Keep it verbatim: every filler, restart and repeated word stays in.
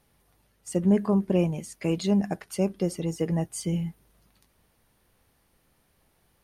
Sed mi komprenis, kaj ĝin akceptis rezignacie.